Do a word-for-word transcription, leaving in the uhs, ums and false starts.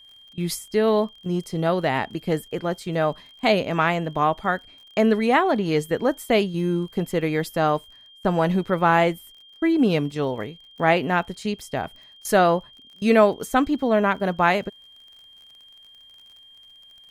You still need to know that because it lets you know, hey, am I in the ballpark? And the reality is that let's say you consider yourself someone who provides premium jewelry, right? Not the cheap stuff. So, you know, some people are not going to buy it.